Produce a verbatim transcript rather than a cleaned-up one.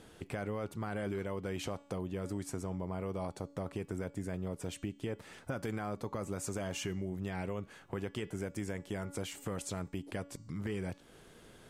Carrollt már előre oda is adta, ugye az új szezonban már odaadhatta a kétezer-tizennyolcas pickjét. Hát, hogy nálatok az lesz az első move nyáron, hogy a kétezer-tizenkilences first round picket védett